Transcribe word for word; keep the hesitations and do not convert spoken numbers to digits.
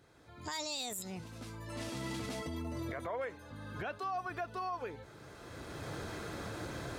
Полезли. Готовы? Готовы, готовы!